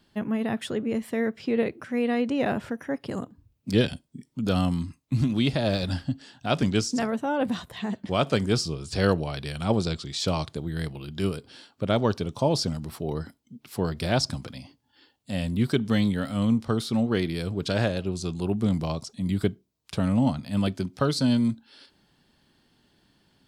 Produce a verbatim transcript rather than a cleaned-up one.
It might actually be a therapeutic great idea for curriculum. Yeah. Um, we had, I think this. Never thought about that. Well, I think this was a terrible idea, and I was actually shocked that we were able to do it. But I worked at a call center before for a gas company, and you could bring your own personal radio, which I had. It was a little boombox, and you could turn it on. And like the person,